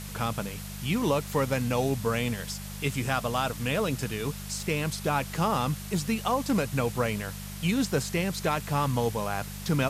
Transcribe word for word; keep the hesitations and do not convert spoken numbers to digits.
company, you look for the no-brainers. If you have a lot of mailing to do, Stamps dot com is the ultimate no-brainer. Use the Stamps dot com mobile app to mail